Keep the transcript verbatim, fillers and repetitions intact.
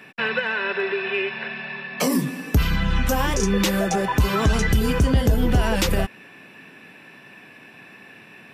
Paano na ba to? Dito na lang bata.